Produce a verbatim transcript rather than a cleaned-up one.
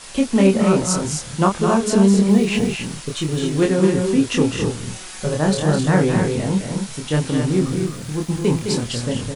Kit made answers, not without some indignation, that she was a widow with three children, but that as to her marrying again, the gentleman knew he wouldn't think of such a thing.